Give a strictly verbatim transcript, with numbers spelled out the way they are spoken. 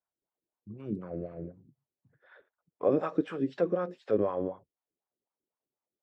うん、あ、わあわあ。あ、なんかちょっと行きたくなってきたな、わ。